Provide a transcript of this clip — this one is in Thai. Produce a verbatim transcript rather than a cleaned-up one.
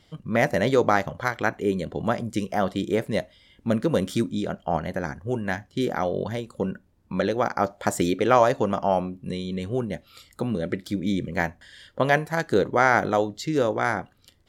แม้แต่นโยบายของภาครัฐเองอย่างผมว่าจริงๆ แอล ที เอฟ เนี่ยมันก็เหมือน คิว อี อ่อนๆในตลาดหุ้นนะที่เอาให้คนมันเรียกว่าเอาภาษีไปล่อให้คนมาออมในในหุ้นเนี่ยก็เหมือนเป็น คิว อี เหมือนกันเพราะงั้นถ้าเกิดว่าเราเชื่อว่า